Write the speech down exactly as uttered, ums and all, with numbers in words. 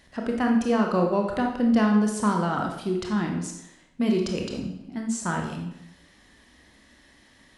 Capitan Tiago walked up and down the sala a few times, meditating and sighing.